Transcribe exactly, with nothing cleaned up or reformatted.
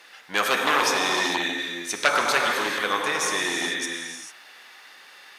Mais en fait, non, c'est c'est pas comme ça qu'il faut les présenter, c'est